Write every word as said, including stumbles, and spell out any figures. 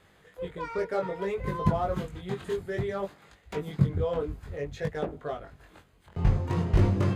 You can click on the link in the bottom of the YouTube video and you can go and, and check out the product.